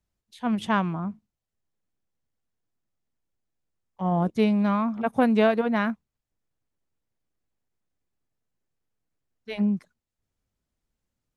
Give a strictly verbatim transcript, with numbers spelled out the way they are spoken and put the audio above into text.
ช่ำๆเหรออ๋อจริงเนาะแล้วคนเยอะด้วยนะจริง